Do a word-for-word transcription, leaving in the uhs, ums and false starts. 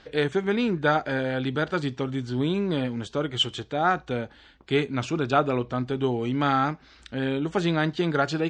E Fevelin da eh, Libertà di Tordizuin, una storica società che nasce già dall'ottantadue, ma eh, lo facciamo anche in grazie dai